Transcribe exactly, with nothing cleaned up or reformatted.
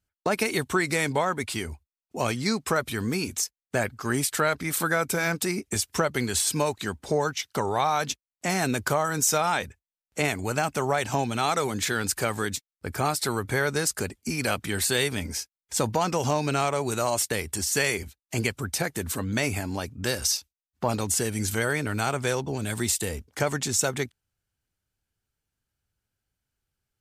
Like at your pregame barbecue. While you prep your meats, that grease trap you forgot to empty is prepping to smoke your porch, garage, and the car inside. And without the right home and auto insurance coverage, the cost to repair this could eat up your savings. So bundle home and auto with Allstate to save and get protected from mayhem like this. Bundled savings variant are not available in every state. Coverage is subject.